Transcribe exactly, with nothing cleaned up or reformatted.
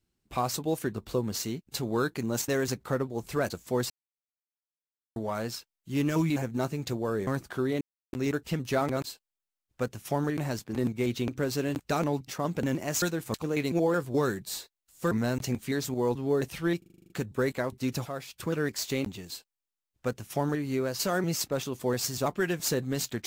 possible for diplomacy to work unless there is a credible threat of force. Otherwise, you know you have nothing to worry North Korean leader Kim Jong-un's. But the former has been engaging President Donald Trump in an further escalating war of words, fomenting fears World War Three could break out due to harsh Twitter exchanges. But the former U S Army Special Forces operative said Mister